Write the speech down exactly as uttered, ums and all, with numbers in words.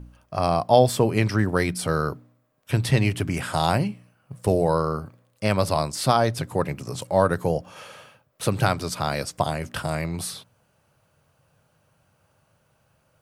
Uh, also, injury rates are continue to be high for Amazon sites, according to this article, sometimes as high as five times.